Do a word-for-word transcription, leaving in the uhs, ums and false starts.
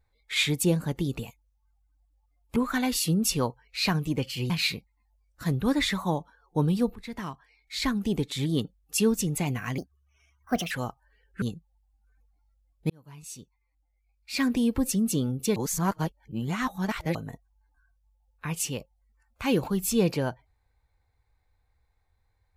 时间和地点。如何来寻求上帝的指引？但是很多的时候我们又不知道上帝的指引究竟在哪里，或者说没有关系，上帝不仅仅借着撒和与亚华的我们，而且他也会借着